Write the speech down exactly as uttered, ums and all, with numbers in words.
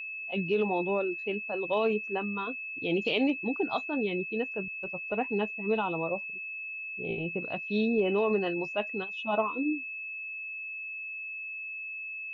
يأجلوا موضوع الخلفة لغاية لما، يعني كأن ممكن أصلا، يعني في ناس كانت بتقترح إنها تعمل على مراحل، يعني تبقى في نوع من المساكنة شرعا.